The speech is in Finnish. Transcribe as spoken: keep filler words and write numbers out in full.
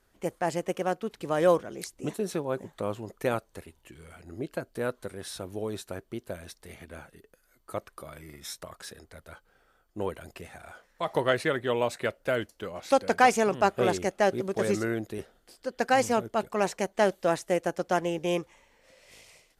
että pääsee tekemään tutkivaa journalistia. Miten se vaikuttaa sun teatterityöhön? Mitä teatterissa voisi tai pitäisi tehdä katkaistaakseen tätä noidan kehää? Pakko kai sielläkin on laskea täyttöasteita. Totta kai siellä on pakko mm. laskea täyttöasteita. Mutta siis, myynti. Totta kai siellä on pakko laskea täyttöasteita. Tota niin, niin,